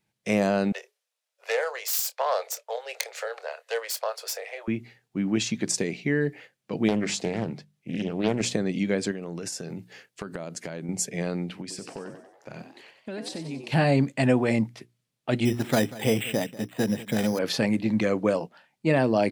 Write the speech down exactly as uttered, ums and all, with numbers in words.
And their response only confirmed that. Their response was saying, hey, we, we wish you could stay here, but we understand. You know, we understand that you guys are going to listen for God's guidance, and we support that. Now, let's say you came and it went, I'd use the phrase pear-shaped. That's an Australian way of saying it didn't go well. You know, like